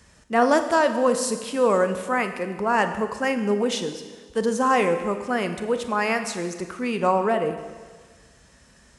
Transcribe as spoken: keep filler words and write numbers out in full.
Now let thy voice secure and frank and glad proclaim the wishes, the desire proclaim, to which my answer is decreed already.